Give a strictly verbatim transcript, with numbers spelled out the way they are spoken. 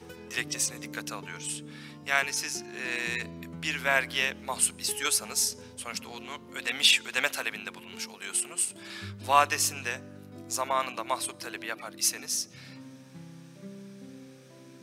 dilekçesine dikkate alıyoruz. Yani siz e, bir vergiye mahsup istiyorsanız sonuçta onu ödemiş, ödeme talebinde bulunmuş oluyorsunuz. Vadesinde, zamanında mahsup talebi yapar iseniz